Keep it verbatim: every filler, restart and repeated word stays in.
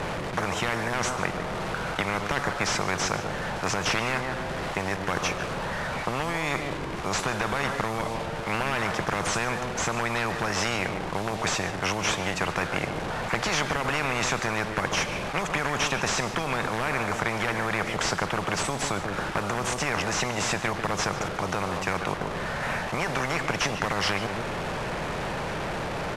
бронхиальной астмой. Именно так описывается значение инвит-патча. Ну и стоит добавить про маленький процент самой неоплазии в локусе желудочной гетеротопии. Какие же проблемы несет инвит-патч? Ну, в первую очередь, это симптомы ларингофарингеального рефлюкса, которые присутствуют от двадцати аж до семидесяти трёх процентов по данным литературы. Нет других причин поражений.